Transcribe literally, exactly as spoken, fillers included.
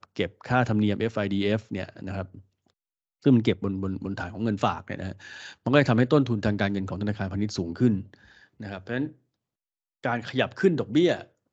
เก็บค่าธรรมเนียม เอฟ ไอ ดี เอฟ เนี่ยนะครับซึ่งมันเก็บบนบนบนฐานของเงินฝากเนี่ยนะมันก็จะทำให้ต้นทุนทางการเงินของธนาคารพาณิชย์สูงขึ้นนะครับเพราะฉะนั้นการขยับขึ้นดอกเบี้ย